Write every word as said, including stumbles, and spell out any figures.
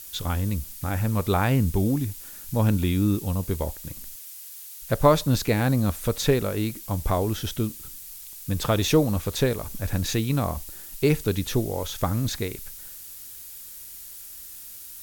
regning. Nej, han måtte leje en bolig, hvor han levede under bevogtning. Apostlenes gerninger fortæller ikke om Paulus' død, men traditioner fortæller, at han senere, efter de to års fangenskab,